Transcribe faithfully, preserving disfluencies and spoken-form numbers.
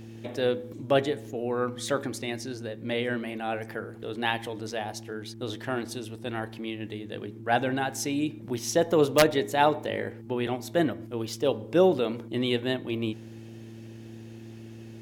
To budget for circumstances that may or may not occur, those natural disasters, those occurrences within our community that we'd rather not see. We set those budgets out there, but we don't spend them, but we still build them in the event we need.